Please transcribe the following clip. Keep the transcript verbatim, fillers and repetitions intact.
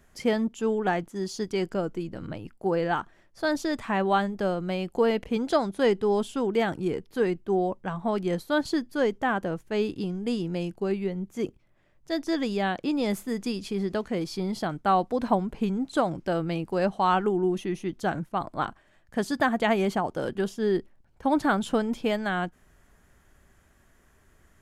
千株来自世界各地的玫瑰啦，算是台湾的玫瑰品种最多、数量也最多，然后也算是最大的非盈利玫瑰园景。在这里啊，一年四季其实都可以欣赏到不同品种的玫瑰花陆陆续续绽放啦。可是大家也晓得，就是通常春天啊，